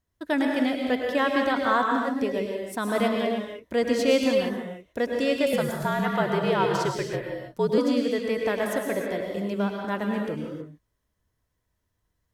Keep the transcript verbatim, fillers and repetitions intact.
നൂറുകണക്കിന് പ്രഖ്യാപിത ആത്മഹത്യകൾ, സമരങ്ങൾ, പ്രതിഷേധങ്ങൾ, പ്രത്യേക സംസ്ഥാന പദവി ആവശ്യപ്പെട്ട് പൊതുജീവിതത്തെ തടസ്സപ്പെടുത്തൽ എന്നിവ നടന്നിട്ടുണ്ട്.